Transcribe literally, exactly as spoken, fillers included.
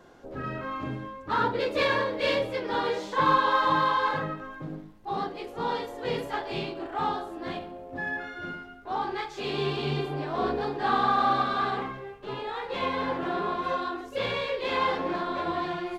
Облетел весь земной шар, подвиг свой с высоты грозной, он отчизне отдал дар, пионерам вселенной.